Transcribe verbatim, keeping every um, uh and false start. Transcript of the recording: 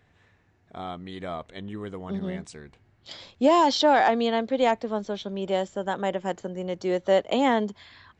uh, meet up, and you were the one mm-hmm. who answered. Yeah, sure. I mean, I'm pretty active on social media, so that might have had something to do with it. And